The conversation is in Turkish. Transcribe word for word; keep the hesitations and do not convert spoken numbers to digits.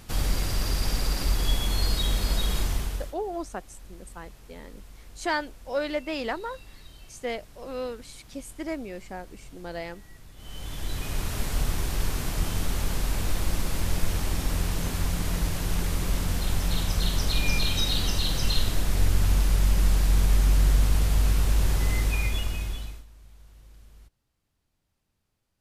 O o saç stiline sahipti yani. Şu an öyle değil ama işte o, kestiremiyor şu an üç numaraya.